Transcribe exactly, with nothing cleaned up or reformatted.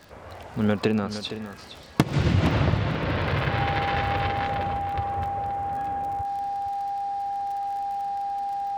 Номер тринадцать. Номер тринадцать.